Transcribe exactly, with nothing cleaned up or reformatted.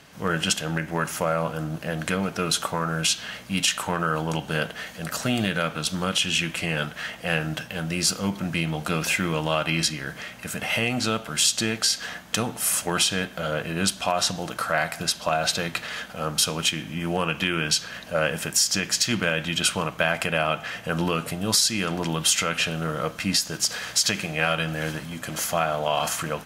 or just emery board file, and, and go at those corners, each corner a little bit, and clean it up as much as you can, and, and these open beam will go through a lot easier. If it hangs up or sticks, don't force it. Uh, it is possible to crack this plastic, um, so what you, you want to do is, uh, if it sticks too bad, you just want to back it out and look, and you'll see a little obstruction or a piece that's sticking out in there that you can file off real